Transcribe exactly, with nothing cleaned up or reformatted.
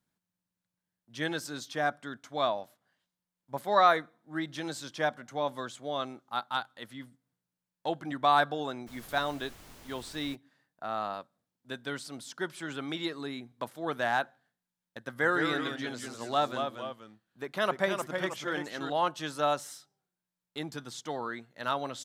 Genesis chapter twelve. Before I read Genesis chapter twelve, verse one, I, I, if you've opened your Bible and you found it, you'll see uh, that there's some scriptures immediately before that, at the very, very end of Genesis, Genesis eleven, eleven, that kind of paints the picture, picture and, and launches us into the story. And I want to